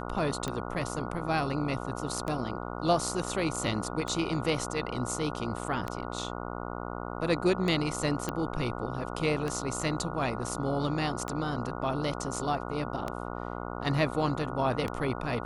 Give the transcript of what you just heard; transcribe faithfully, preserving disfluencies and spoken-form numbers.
opposed to the present prevailing methods of spelling, lost the three cents which he invested in seeking frontage. But a good many sensible people have carelessly sent away the small amounts demanded by letters like the above, and have wondered why their prepaid